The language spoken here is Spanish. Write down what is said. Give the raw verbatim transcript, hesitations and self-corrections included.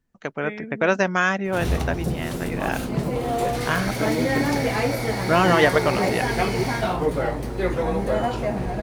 Que acuérdate, ¿te acuerdas de Mario? Él está viniendo a ayudar. Ah, pues. No, no, ya me conocía.